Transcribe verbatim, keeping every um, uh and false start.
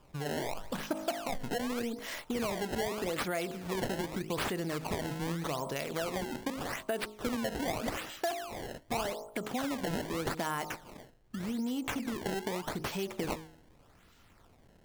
more. I mean, you know, the joke is, right, most other people sit in their crowded rooms all day, right? That's, that's pretty much it. But the point of it is that you need to be able to take this